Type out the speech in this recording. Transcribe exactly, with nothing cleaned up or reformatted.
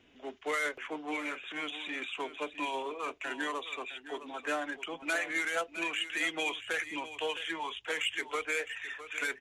го пое футболния съюз и съответно треньора с подмладяването, най-вероятно ще има успех, но този успех ще бъде след